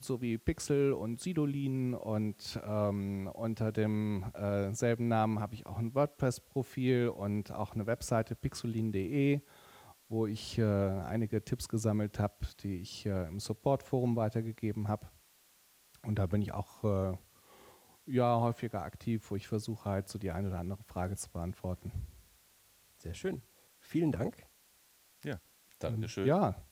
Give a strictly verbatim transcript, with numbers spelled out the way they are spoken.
sowie Pixel und Sidolin, und ähm, unter dem äh, selben Namen habe ich auch ein WordPress-Profil und auch eine Webseite pixolin punkt de, wo ich äh, einige Tipps gesammelt habe, die ich äh, im Support-Forum weitergegeben habe. Und da bin ich auch äh, ja, häufiger aktiv, wo ich versuche halt so die eine oder andere Frage zu beantworten. Sehr schön. Vielen Dank. Ja, danke schön. Ja,